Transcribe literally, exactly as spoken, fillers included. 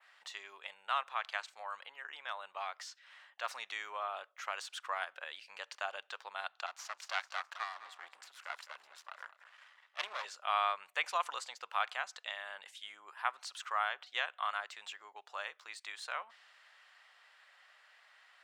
to in non-podcast form in your email inbox, definitely do uh, try to subscribe. Uh, you can get to that at diplomat dot substack dot com is where you can subscribe to that newsletter. Anyways, um, thanks a lot for listening to the podcast, and if you haven't subscribed yet on iTunes or Google Play, please do so.